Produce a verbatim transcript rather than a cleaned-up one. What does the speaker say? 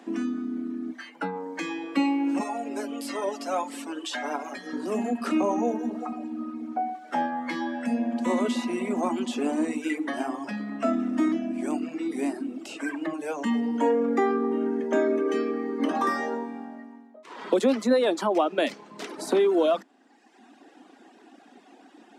我们走到分岔路口，多希望这一秒永远停留。我觉得你今天演唱完美，所以我要。